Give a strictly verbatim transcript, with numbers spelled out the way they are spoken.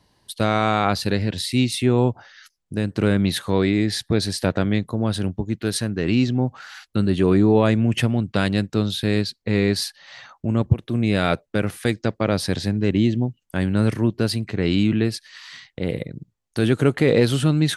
gusta hacer ejercicio. Dentro de mis hobbies, pues está también como hacer un poquito de senderismo. Donde yo vivo hay mucha montaña, entonces es una oportunidad perfecta para hacer senderismo. Hay unas rutas increíbles. eh, entonces yo creo que esos son mis